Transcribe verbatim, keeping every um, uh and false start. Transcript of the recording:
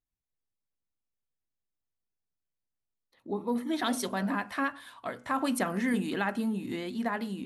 我我非常喜欢他，他而他会讲日语、拉丁语、意大利